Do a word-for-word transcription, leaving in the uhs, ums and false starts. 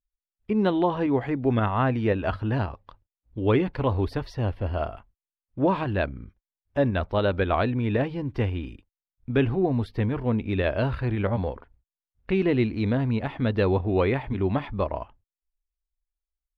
إن الله يحب معالي الأخلاق ويكره سفسافها. واعلم أن طلب العلم لا ينتهي، بل هو مستمر إلى آخر العمر. قيل للإمام أحمد وهو يحمل محبرة: